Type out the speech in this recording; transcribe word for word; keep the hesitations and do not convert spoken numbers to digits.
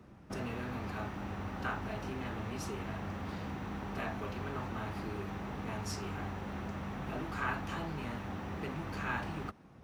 จะในเรื่องนึงครับตราบใดที่งานมันไม่เสียแต่ผลที่มันออกมาคืองานเสียแล้วลูกค้าท่านเนี้ยเป็นลูกค้าที่อยู่